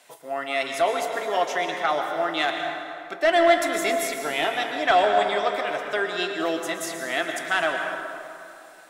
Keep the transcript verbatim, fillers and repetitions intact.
California. He's always pretty well trained in California. But then I went to his Instagram, and you know, when you're looking at a thirty-eight-year-old's Instagram, it's kind of